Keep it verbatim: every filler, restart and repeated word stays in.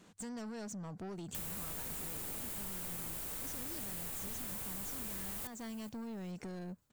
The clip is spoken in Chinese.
真的会有什么玻璃天花板之类的。嗯，而且日本的职场环境啊，大家应该都会有一个